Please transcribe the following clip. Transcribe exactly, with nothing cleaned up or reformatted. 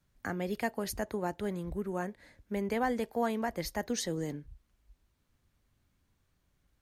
Amerikako Estatu Batuen inguruan mendebaldeko hainbat estatu zeuden.